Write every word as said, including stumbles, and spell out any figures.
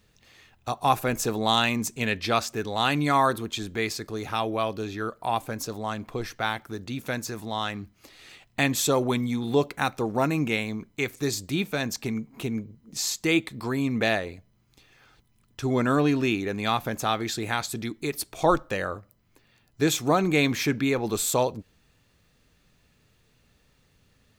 Uh, offensive lines in adjusted line yards, which is basically how well does your offensive line push back the defensive line. And so when you look at the running game, if this defense can can stake Green Bay to an early lead, and the offense obviously has to do its part there, this run game should be able to salt